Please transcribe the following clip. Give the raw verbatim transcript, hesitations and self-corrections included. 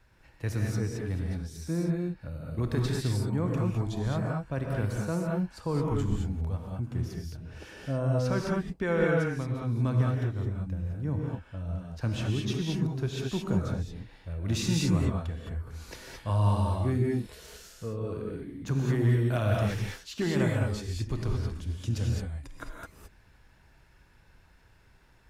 대선 세트게네스, 롯데 칠성음료, 경보제약, 파리크라상, 서울고주공무가 함께했습니다. 아, 설 특별 생방송 음악의 학교 가간다는요. 아, 잠시 후 칠 부부터 십 부까지 아, 우리 신디와 함께할 거예요. 아, 그, 어, 전국의 아, 네, 식경이랑 리포터가 좀 긴장해요.